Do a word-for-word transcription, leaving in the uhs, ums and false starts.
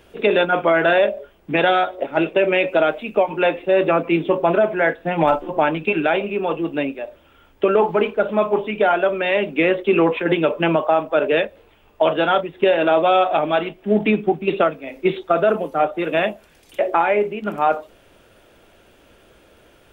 के लेना पड़ रहा है। मेरा हल्के में कराची कॉम्प्लेक्स है जहाँ तीन सौ पंद्रह फ्लैट्स हैं, वहां तो पानी की लाइन भी मौजूद नहीं है। तो लोग बड़ी कसमापुर्सी के आलम में गैस की लोड शेडिंग अपने मकाम पर गए। और जनाब इसके अलावा हमारी टूटी फूटी सड़कें इस कदर मुतासिर हैं कि आए दिन हाथ